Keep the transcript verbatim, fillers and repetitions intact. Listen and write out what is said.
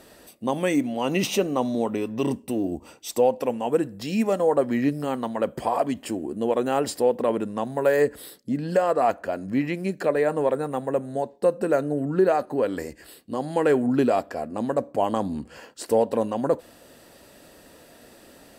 നമ്മെ ഈ മനുഷ്യൻ നമ്മോട് എതിർത്തു. സ്തോത്രം. അവർ ജീവനോടെ വിഴുങ്ങാൻ നമ്മളെ ഭാവിച്ചു എന്ന് പറഞ്ഞാൽ സ്തോത്രം, അവർ നമ്മളെ ഇല്ലാതാക്കാൻ, വിഴുങ്ങിക്കളയാന്ന് പറഞ്ഞാൽ നമ്മളെ മൊത്തത്തിൽ അങ്ങ് ഉള്ളിലാക്കുമല്ലേ, നമ്മളെ ഉള്ളിലാക്കാൻ, നമ്മുടെ പണം, സ്തോത്രം, നമ്മുടെ